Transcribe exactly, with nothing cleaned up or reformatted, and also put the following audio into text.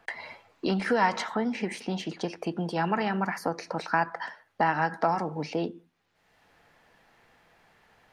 Энэхүү аж ахуйн хэвшлийн шилжилт тэдэнд ямар ямар асуудал тулгаад байгааг доор өгүүлье.